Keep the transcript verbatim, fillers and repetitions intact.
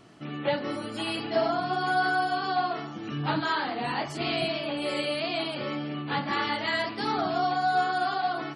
प्रभु जी तो हमारा छे